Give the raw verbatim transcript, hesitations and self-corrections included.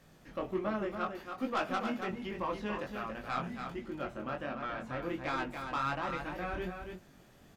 ขอบคุณมากเลยครับคุณหวัดครับนี่เป็นกิฟต์วอเชอร์จากเรานะครับที่คุณหวัดสามารถจะมาใช้บริการสปาได้ในครั้งหน้าด้วย